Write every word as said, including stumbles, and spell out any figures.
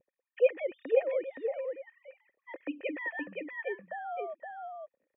¿Qué energía voy a hacer? Así que nada, que nada, eso.